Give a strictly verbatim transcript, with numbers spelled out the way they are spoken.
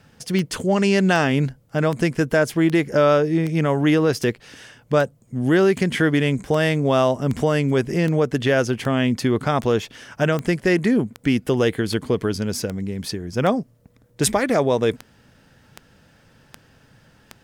To be twenty and nine, I don't think that that's ridic- uh, you know, realistic, but really contributing, playing well, and playing within what the Jazz are trying to accomplish, I don't think they do beat the Lakers or Clippers in a seven-game series. I don't, despite how well they